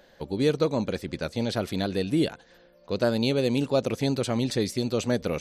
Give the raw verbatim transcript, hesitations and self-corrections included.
O cubierto con precipitaciones al final del día. Cota de nieve de mil cuatrocientos a mil seiscientos metros.